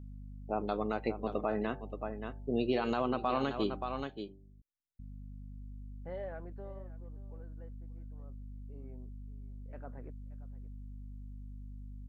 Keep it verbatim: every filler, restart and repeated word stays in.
রান্না বান্না ঠিক মতো পারি না মতো পারি না তুমি কি রান্না বান্না পারো নাকি পারো নাকি হ্যাঁ, আমি তো তোর কলেজ লাইফ থেকেই তোমার এই একা থাকি একা থাকি